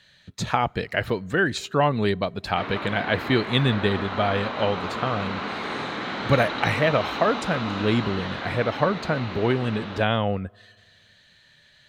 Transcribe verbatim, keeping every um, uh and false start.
topic. I felt very strongly about the topic, and I, I feel inundated by it all the time. But I, I had a hard time labeling it. I had a hard time boiling it down